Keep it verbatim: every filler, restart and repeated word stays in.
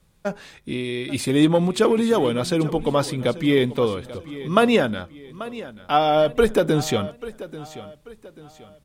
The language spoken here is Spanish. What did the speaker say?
Y, y si le dimos mucha bolilla, bueno, hacer un poco más hincapié en todo esto. Mañana, mañana, ah, presta atención.